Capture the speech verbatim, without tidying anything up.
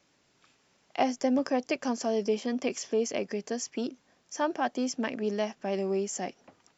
as democratic consolidation takes place at greater speed some parties might be left by the wayside